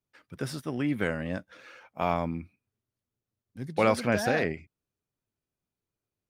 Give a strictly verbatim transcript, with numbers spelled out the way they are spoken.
but this is the Lee variant. Um, Look at what you, else look can I at that. say?